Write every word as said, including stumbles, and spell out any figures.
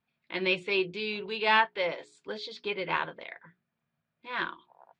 and they say, dude, we got this. Let's just get it out of there. Now,